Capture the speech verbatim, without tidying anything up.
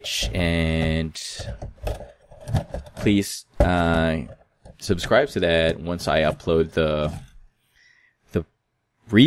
and please uh, subscribe to that once I upload the the